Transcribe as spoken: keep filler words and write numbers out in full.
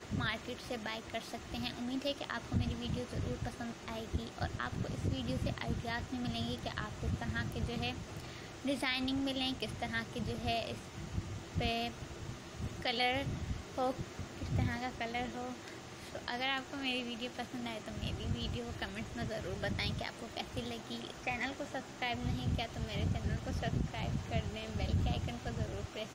Market से bye कर सकते हैं। उम्मीद है कि आपको मेरी वीडियो ज़रूर पसंद आएगी और आपको इस वीडियो से आइडियाज़ भी मिलेंगे कि आप किस तरह के जो है डिज़ाइनिंग मिलें, किस तरह के जो है इस पे कलर हो, किस तरह का कलर हो। तो अगर आपको मेरी वीडियो पसंद आए तो मेरी वीडियो को कमेंट्स में ज़रूर बताएं कि आपको कैसी लगी। चैनल को सब्सक्राइब नहीं किया तो मेरे चैनल को सब्सक्राइब कर दें, बेल के आइकन को ज़रूर प्रेस